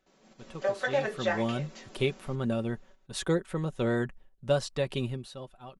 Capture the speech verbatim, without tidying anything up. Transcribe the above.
but took Don't a sleeve from jacket. one, a cape from another, a skirt from a third, thus decking himself out